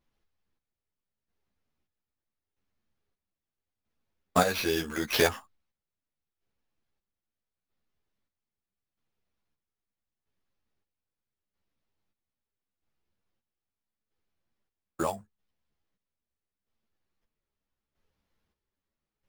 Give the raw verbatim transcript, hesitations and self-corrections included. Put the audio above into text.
Ouais, c'est bleu clair. Blanc.